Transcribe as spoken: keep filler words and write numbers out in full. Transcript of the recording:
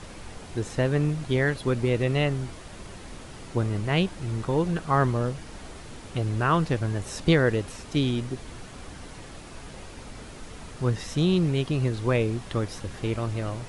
The seven years would be at an end, when a knight in golden armor and mounted on a spirited steed was seen making his way towards the fatal hill.